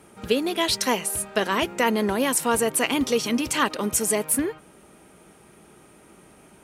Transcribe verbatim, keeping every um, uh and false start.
Weniger Stress. Bereit, deine Neujahrsvorsätze endlich in die Tat umzusetzen?